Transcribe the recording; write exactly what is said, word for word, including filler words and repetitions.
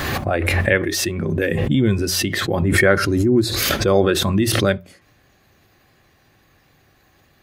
like every single day. Even the six one, if you actually use the always on display,